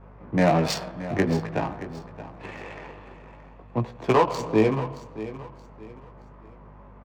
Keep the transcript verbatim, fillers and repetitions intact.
mehr als genug da. Und trotzdem